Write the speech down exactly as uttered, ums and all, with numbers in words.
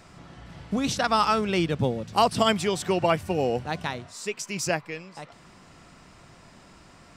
We should have our own leaderboard. I'll times your score by four. Okay. sixty seconds. Okay.